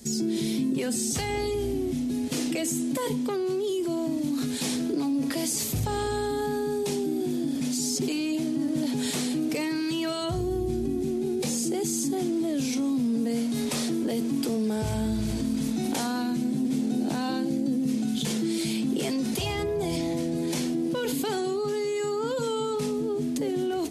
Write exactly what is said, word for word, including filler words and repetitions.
Yo sé que estar conmigo nunca es fácil, que mi voz es el derrumbe de tu mar. Y entiende, por favor, yo te lo